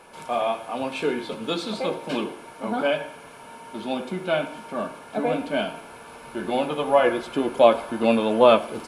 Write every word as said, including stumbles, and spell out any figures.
Uh, I want to show you something. This is okay. the flue, okay? Uh-huh. There's only two times to turn, two okay. and ten. If you're going to the right, it's two o'clock. If you're going to the left, it's